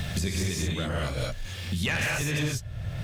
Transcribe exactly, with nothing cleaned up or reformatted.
Is it, is it Yes, it is.